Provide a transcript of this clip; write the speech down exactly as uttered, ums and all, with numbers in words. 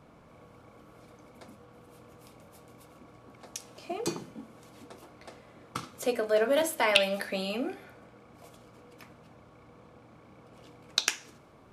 Okay. Take a little bit of styling cream.